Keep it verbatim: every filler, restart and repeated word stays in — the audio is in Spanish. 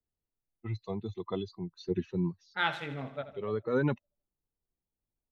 Restaurantes locales como que se rifan más. Ah, sí, no, claro. Pero de cadena,